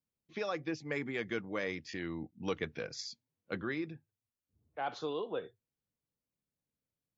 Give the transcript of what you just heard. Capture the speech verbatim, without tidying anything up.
feel like this may be a good way to look at this. Agreed? Absolutely.